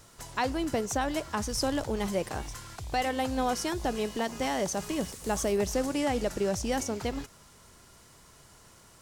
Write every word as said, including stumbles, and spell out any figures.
Algo impensable hace solo unas décadas. Pero la innovación también plantea desafíos. La ciberseguridad y la privacidad son temas